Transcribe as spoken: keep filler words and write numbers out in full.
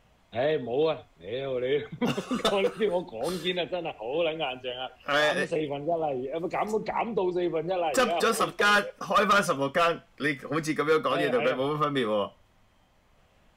唉，冇啊！屌你，講呢啲我講堅啊，真係好撚硬淨啊！減四分一啦，有冇減減到四分一啦？執咗十間，開翻十六間，你好似咁樣講嘢同佢冇乜分別喎。